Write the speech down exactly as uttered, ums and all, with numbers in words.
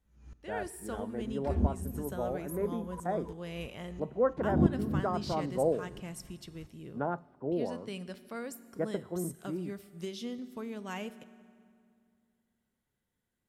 There that, are so you know, many good reasons to celebrate small wins along the way, and I want to finally share this goal, podcast feature with you. Not score. Here's the thing, the first glimpse of your vision for your life